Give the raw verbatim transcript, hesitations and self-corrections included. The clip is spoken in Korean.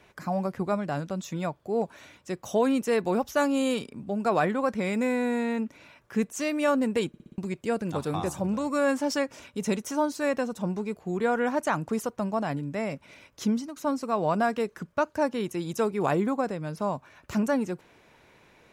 강원과 교감을 나누던 중이었고 이제 거의 이제 뭐 협상이 뭔가 완료가 되는 그쯤이었는데 전북이 뛰어든 거죠. 근데 전북은 사실 이 제리치 선수에 대해서 전북이 고려를 하지 않고 있었던 건 아닌데 김신욱 선수가 워낙에 급박하게 이제 이적이 완료가 되면서 당장 이제